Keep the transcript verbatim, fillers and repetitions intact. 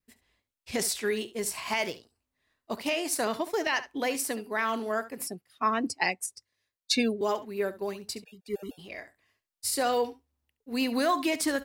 history is heading. Okay, so hopefully that lays some groundwork and some context to what we are going to be doing here. So we will get to the